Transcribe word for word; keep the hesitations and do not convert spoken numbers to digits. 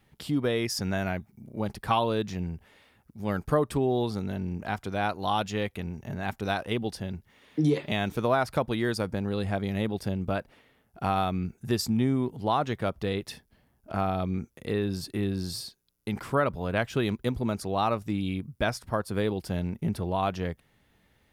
Cubase, and then I went to college and learned Pro Tools, and then after that Logic, and, and after that Ableton. Yeah. And for the last couple of years, I've been really heavy in Ableton, but um, this new Logic update um, is is incredible. It actually im- implements a lot of the best parts of Ableton into Logic.